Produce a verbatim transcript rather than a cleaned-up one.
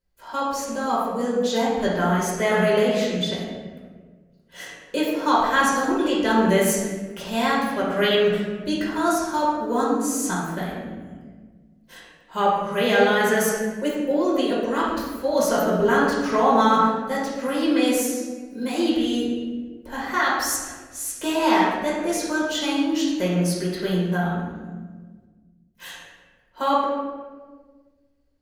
Hop's love will jeopardize their relationship. If Hop has only done this, cared for Dream because Hop wants something. Hop realizes with all the abrupt force of a blunt trauma that Dream is, maybe, perhaps, scared that this will change things between them. Hop